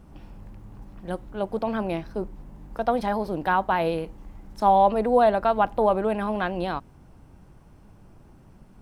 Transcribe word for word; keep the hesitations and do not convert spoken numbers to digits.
แล้วแล้วกูต้องทำไงคือก็ต้องใช้หกศูนย์เก้าไปซ้อมไปด้วยแล้วก็วัดตัวไปด้วยในห้องนั้นอย่างเงี้ยหรอ